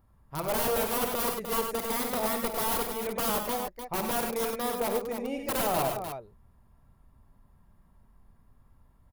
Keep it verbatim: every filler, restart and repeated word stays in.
हमरा लगत अछि जे सेकेंड हैंड कार किनबाक हमर निर्णय बहुत नीक रहल।